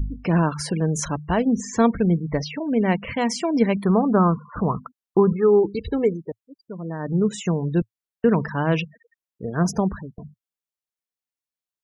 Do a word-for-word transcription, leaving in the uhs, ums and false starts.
car cela ne sera pas une simple méditation, mais la création directement d'un soin audio-hypnoméditatif sur la notion de, de l'ancrage, de l'instant présent.